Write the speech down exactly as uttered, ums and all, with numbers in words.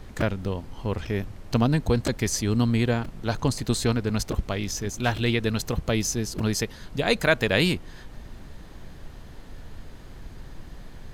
Ricardo, Jorge, tomando en cuenta que si uno mira las constituciones de nuestros países, las leyes de nuestros países, uno dice, ya hay cráter ahí.